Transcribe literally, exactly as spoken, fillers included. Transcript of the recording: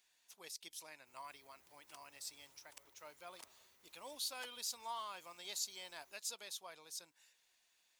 West Gippsland and ninety-one point nine S E N track Latrobe Valley. You can also listen live on the S E N app. That's the best way to listen.